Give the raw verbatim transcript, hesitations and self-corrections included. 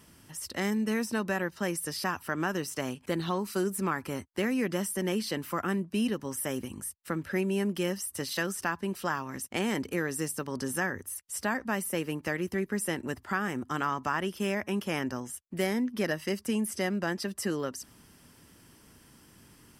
And there's no better place to shop for Mother's Day than Whole Foods Market. They're your destination for unbeatable savings. From premium gifts to show-stopping flowers and irresistible desserts. Start by saving thirty-three percent with Prime on all body care and candles. Then get a fifteen-stem bunch of tulips